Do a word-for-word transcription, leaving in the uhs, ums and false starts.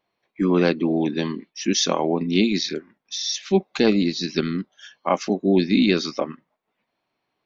Yura-d udem s useɣwen yegzem, s tfukka yezdem ɣef ugudi yeẓḍem.